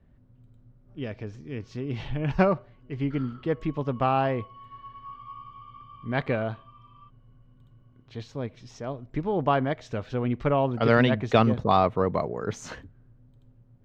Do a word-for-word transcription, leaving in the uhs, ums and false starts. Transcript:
Yeah, because it's, you know, if you can get people to buy mecha, just like sell, people will buy mech stuff. So when you put all the, are there any Gunpla of Robot Wars?